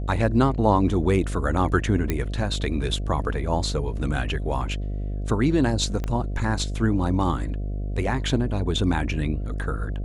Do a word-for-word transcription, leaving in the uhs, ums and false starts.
I had not long to wait for an opportunity of testing this property also of the magic wash, for even as the thought passed through my mind, the accident I was imagining occurred.